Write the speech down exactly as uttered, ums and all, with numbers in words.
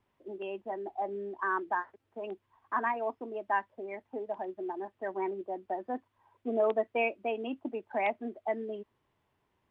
engage in, in um, that meeting. And I also made that clear to the Housing Minister when he did visit, you know, that they, they need to be present in these